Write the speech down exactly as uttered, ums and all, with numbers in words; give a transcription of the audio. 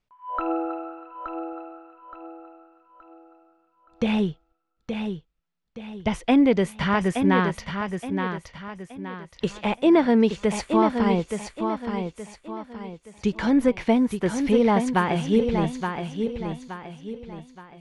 Day, day, day. Das Ende des Tages naht. Ich erinnere mich des Vorfalls. Die Konsequenz des Fehlers war erheblich.